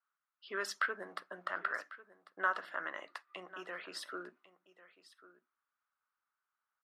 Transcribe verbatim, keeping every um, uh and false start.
He was prudent and temperate, not effeminate in either his food